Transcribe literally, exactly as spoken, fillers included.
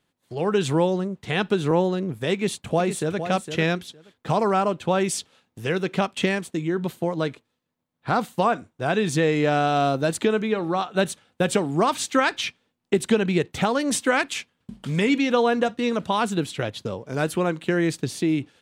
Florida's rolling. Tampa's rolling. Vegas twice. Vegas they're the twice, Cup champs. The, Colorado twice. They're the Cup champs the year before. Like, have fun. That is a uh, that's going to be a rough. That's that's a rough stretch. It's going to be a telling stretch. Maybe it'll end up being a positive stretch though, and that's what I'm curious to see